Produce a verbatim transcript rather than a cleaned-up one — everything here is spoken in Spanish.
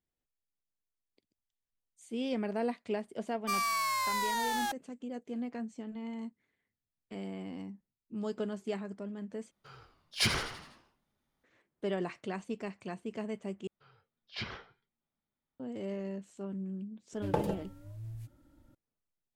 Sí, en verdad las clases, o sea, bueno, también obviamente Shakira tiene canciones eh, muy conocidas actualmente, sí, pero las clásicas, clásicas de Shakira eh, son, son otro nivel.